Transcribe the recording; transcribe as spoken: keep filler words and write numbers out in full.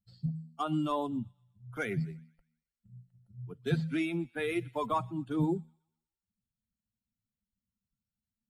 unknown, crazy. Would this dream fade forgotten too?